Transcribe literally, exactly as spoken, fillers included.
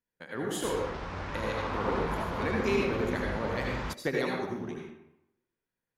Eh, russo è volentieri perché eh, speriamo che duri.